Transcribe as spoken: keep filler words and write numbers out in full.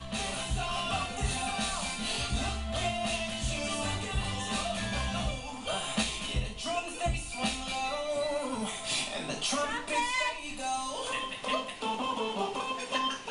Trumpet, there you go.